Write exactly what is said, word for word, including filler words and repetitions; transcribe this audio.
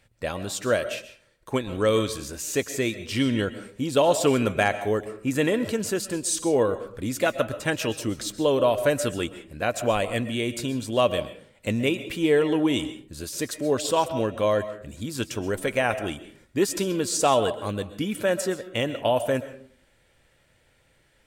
Down the stretch, Quentin Rose is a six eight junior. He's also in the backcourt. He's an inconsistent scorer, but he's got the potential to explode offensively, and that's why N B A teams love him. And Nate Pierre-Louis is a six four sophomore guard, and he's a terrific athlete. This team is solid on the defensive and offensive.